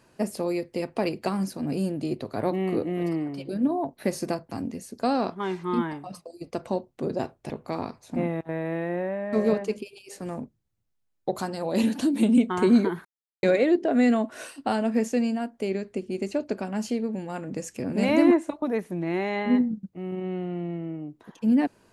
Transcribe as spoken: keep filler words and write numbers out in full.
そう言ってやっぱり元祖のインディーとかロうック、アルタナティブんのフェスだったんですが、はい今はい。はそういったポップだったりとか、そのへ商業的え。にそのお金を得るためにっていう、あ、を得るための、あのフェスになっているって聞いて、ちょっと悲しい部分もあるんですけどね。でも、ねえ、そうですね。うん、うーん。気になる。